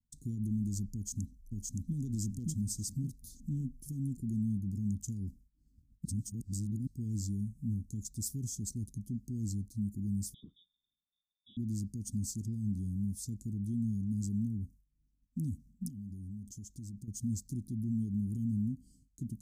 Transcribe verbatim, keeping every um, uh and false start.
коя дума да започна. Почна. Мога да започна с смърт, но това никога не е добро начало. Значи, за да поезия, но как ще свърша, след като поезията никога не свърши? Мога да започна с Ирландия, но всяка родина е една за много. Не, няма да ви мъча, ще започна и с трите думи едновременно, като